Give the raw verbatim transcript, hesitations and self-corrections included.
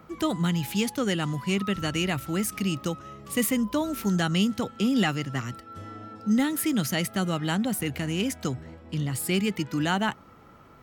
Cuando Manifiesto de la Mujer Verdadera fue escrito, se sentó un fundamento en la verdad. Nancy nos ha estado hablando acerca de esto en la serie titulada